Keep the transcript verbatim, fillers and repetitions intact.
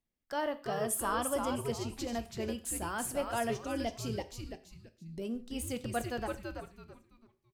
ಸರ್ಕಾರಕ್ಕ ಸಾರ್ವಜನಿಕ ಶಿಕ್ಷಣ ಕಡೆಗ್ ಸಾಸಿವೆ ಕಾಳಷ್ಟು ಲಕ್ಷ ಇಲ್ಲ. ಬೆಂಕಿ ಸಿಟ್ಟು ಬರ್ತದ.